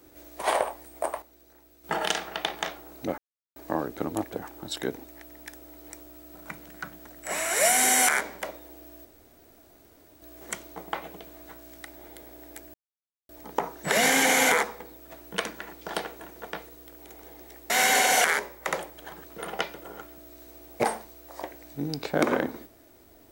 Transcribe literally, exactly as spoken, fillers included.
Oh, I already put them up there. That's good. Okay.